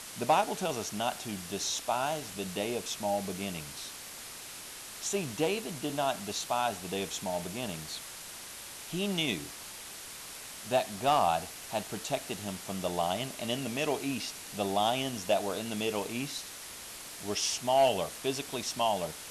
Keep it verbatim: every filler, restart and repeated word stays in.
The Bible tells us not to despise the day of small beginnings. See, David did not despise the day of small beginnings. He knew that God had protected him from the lion, and in the Middle East, the lions that were in the Middle East were smaller, physically smaller